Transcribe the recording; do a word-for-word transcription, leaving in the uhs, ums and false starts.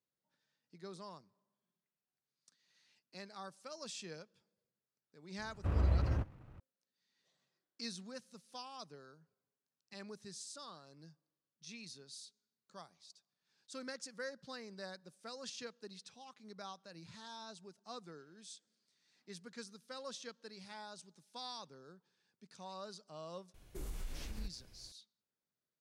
He goes on. And our fellowship that we have with one another is with the Father and with his Son, Jesus Christ. So he makes it very plain that the fellowship that he's talking about that he has with others is because of the fellowship that he has with the Father because of Jesus.